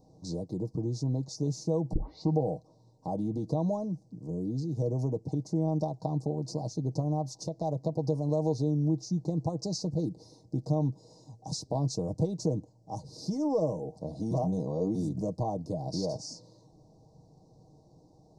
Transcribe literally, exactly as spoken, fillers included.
Executive producer makes this show possible. How do you become one? Very easy. Head over to patreon.com forward slash the Guitar Knobs. Check out a couple different levels in which you can participate. Become a sponsor, a patron, a hero. A he, uh, the podcast. Yes.